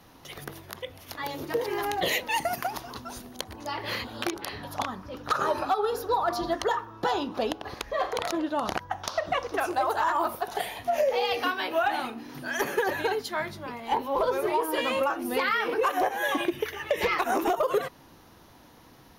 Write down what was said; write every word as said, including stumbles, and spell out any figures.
I am jumping up. You guys, it's on. I've always wanted a black baby. Turn it off. I don't know how. Hey, I got my phone. I need to charge mine. We'll see. Sam.